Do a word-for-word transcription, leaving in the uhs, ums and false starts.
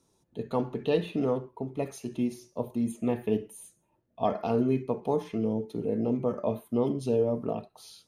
The computational complexities of these methods are only proportional to the number of non-zero blocks.